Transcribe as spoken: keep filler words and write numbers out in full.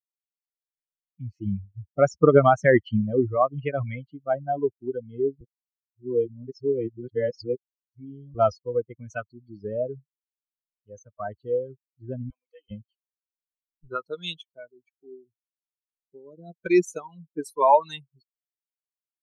Enfim, para se programar certinho, né? O jovem geralmente vai na loucura mesmo. Foi, não foi, dois versos e lascou, vai ter que começar tudo do zero. E essa parte é, desanima muita gente. Exatamente, cara. Tipo, fora a pressão pessoal, né?